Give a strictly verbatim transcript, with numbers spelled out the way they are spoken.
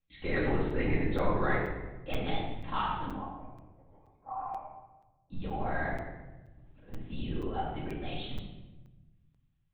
scandalous thing in its own right. Is it possible your view of the relationship